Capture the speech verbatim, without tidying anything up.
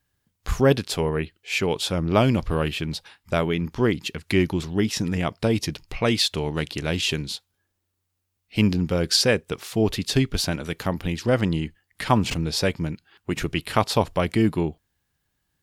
predatory short-term loan operations that were in breach of Google's recently updated Play Store regulations. Hindenburg said that forty-two percent of the company's revenue comes from the segment, which would be cut off by Google.